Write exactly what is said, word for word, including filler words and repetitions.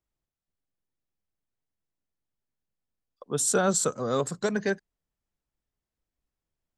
بس انا الص- فكرني كده.